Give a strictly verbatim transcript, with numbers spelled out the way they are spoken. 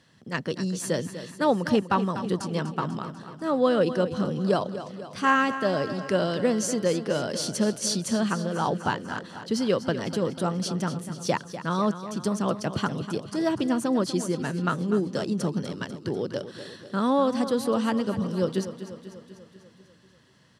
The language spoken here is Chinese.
哪个医生，那我们可以帮忙我们就尽量帮忙。那我有一个朋友，他的一个认识的一个洗车洗车行的老板啊，就是有本来就有装心脏支架，然后体重稍微比较胖一点，就是他平常生活其实也蛮忙碌的，应酬可能也蛮多的。然后他就说他那个朋友就是